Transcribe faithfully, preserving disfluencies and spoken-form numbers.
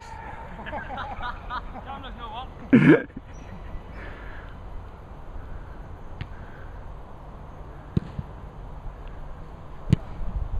Cameras know what?